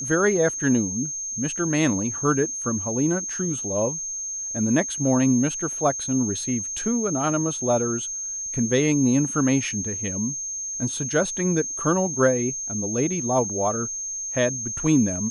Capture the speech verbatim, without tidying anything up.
very afternoon, Mister Manley heard it from Helena Truslove, and the next morning Mister Flexen received two anonymous letters conveying the information to him and suggesting that Colonel Grey and the Lady Loudwater had between them